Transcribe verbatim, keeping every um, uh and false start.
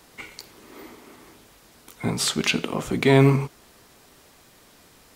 And switch it off again.